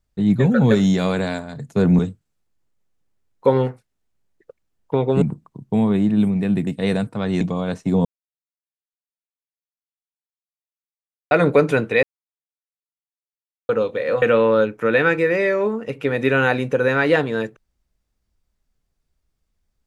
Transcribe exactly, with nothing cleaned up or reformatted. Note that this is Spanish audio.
¿Y cómo Entonces, veí ahora esto del mundial? ¿cómo? ¿Cómo, cómo? ¿Cómo veí el mundial de que haya tanta variedad tipo, ahora así como Ah, lo encuentro entre europeos. Pero el problema que veo es que metieron al Inter de Miami, donde